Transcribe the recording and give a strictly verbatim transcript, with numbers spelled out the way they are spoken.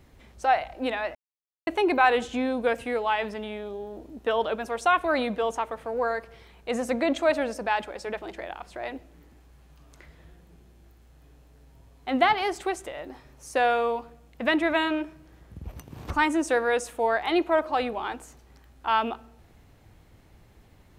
So, you know, the thing about it is you go through your lives and you build open source software, you build software for work. Is this a good choice or is this a bad choice? There are definitely trade-offs, right? And that is twisted. So event-driven clients and servers for any protocol you want. Um,